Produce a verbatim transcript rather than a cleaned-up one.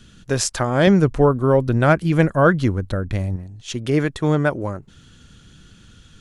This time, the poor girl did not even argue with D'Artagnan. She gave it to him at once.